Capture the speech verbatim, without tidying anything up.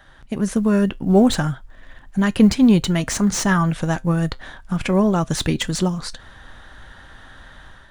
It was the word water, and I continued to make some sound for that word after all other speech was lost.